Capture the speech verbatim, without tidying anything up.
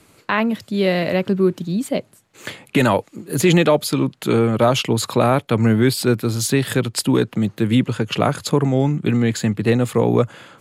eigentlich die regelblutige einsetzt? Genau. Es ist nicht absolut äh, restlos geklärt, aber wir wissen, dass es sicher zu tun hat mit den weiblichen Geschlechtshormonen, weil wir sehen bei den Frauen,